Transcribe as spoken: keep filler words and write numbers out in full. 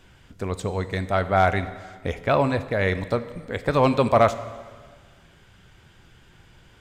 Että se on oikein tai väärin. Ehkä on, ehkä ei, mutta ehkä tuohon nyt on paras